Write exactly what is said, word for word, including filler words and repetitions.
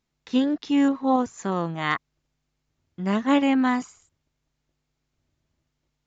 緊急放送が流れます。